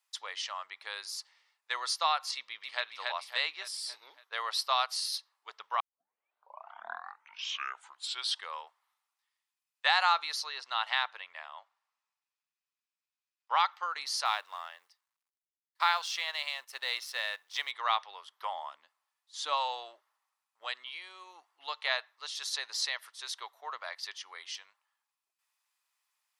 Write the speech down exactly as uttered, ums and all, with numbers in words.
this way, Sean, because there was thoughts he'd be headed to Las Vegas. Mm-hmm. There was thoughts with the Broncos to San Francisco. That obviously is not happening now. Brock Purdy's sidelined. Kyle Shanahan today said Jimmy Garoppolo's gone. So when you look at, let's just say, the San Francisco quarterback situation,